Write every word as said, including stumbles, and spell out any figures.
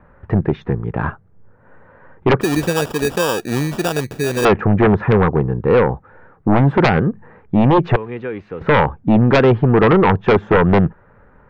같은 뜻이 됩니다. 이렇게 우리 생활 속에서 운수라는 표현을 종종 사용하고 있는데요. 운수란 이미 정해져 있어서 인간의 힘으로는 어쩔 수 없는